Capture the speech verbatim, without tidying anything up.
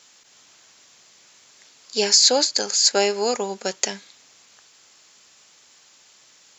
я создал своего робота